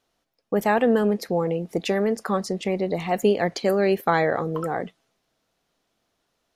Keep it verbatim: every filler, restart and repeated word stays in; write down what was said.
Without a moment's warning, the Germans concentrated a heavy artillery fire on the yard.